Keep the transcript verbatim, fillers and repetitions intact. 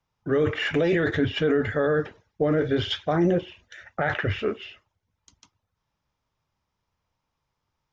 Roach later considered her one of his finest actresses.